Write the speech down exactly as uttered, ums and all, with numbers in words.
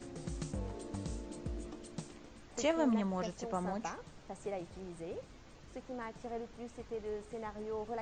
Чем вы мне можете помочь?